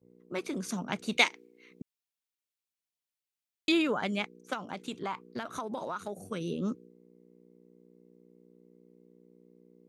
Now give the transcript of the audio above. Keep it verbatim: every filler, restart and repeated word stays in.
ไม่ถึงสองอาทิตย์อะที่อยู่อันเนี้ยสองอาทิตย์แล้วแล้วเขาบอกว่าเขาเคว้ง